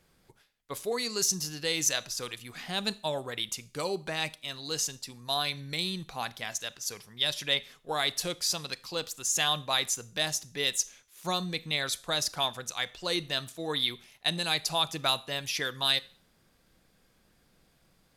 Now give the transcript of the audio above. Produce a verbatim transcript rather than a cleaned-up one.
Before you listen to today's episode, if you haven't already, to go back and listen to my main podcast episode from yesterday, where I took some of the clips, the sound bites, the best bits from McNair's press conference. I played them for you, and then I talked about them, shared my